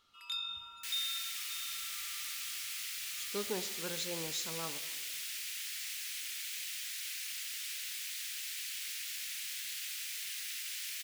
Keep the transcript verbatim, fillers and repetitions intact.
Что значит выражение шалава?